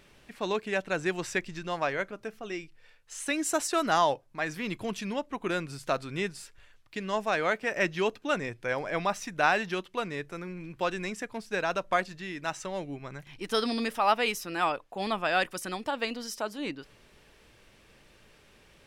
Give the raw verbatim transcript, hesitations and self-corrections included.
E falou que ia trazer você aqui de Nova York, eu até falei, sensacional. Mas, Vini, continua procurando os Estados Unidos, porque Nova York é de outro planeta, é uma cidade de outro planeta, não pode nem ser considerada parte de nação alguma, né? E todo mundo me falava isso, né? Ó, com Nova York você não tá vendo os Estados Unidos.